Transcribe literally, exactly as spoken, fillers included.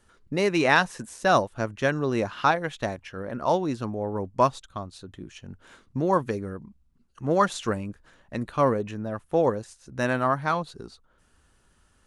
Nay, the ass itself have generally a higher stature and always a more robust constitution, more vigor, more strength, and courage in their forests than in our houses.